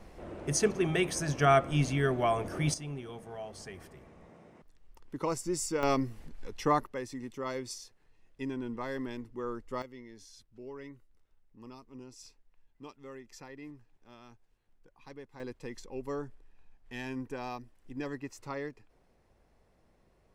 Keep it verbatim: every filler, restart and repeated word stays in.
It simply makes this job easier while increasing the overall safety. Because this um, truck basically drives in an environment where driving is boring, monotonous, not very exciting. Uh, the Highway Pilot takes over and uh, it never gets tired.